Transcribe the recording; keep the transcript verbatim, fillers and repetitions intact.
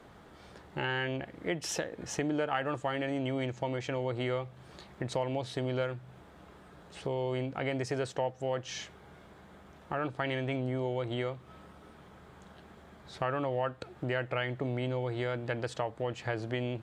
and it's similar. I don't find any new information over here. It's almost similar. So in, again, this is a stopwatch. I don't find anything new over here. So I don't know what they are trying to mean over here, that the stopwatch has been